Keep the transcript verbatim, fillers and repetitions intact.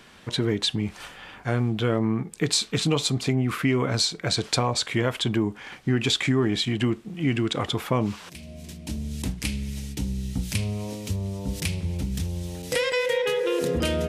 motivates me. And um, it's it's not something you feel as as a task you have to do. You're just curious. You do you do it out of fun.